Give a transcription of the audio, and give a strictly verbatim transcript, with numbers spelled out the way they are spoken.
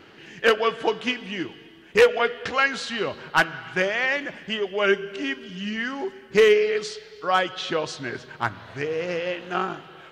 He will forgive you. He will cleanse you. And then he will give you his righteousness. And then